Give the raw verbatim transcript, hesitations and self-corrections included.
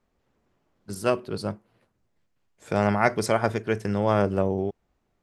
بالظبط بالظبط. فانا معاك بصراحة، فكرة ان هو لو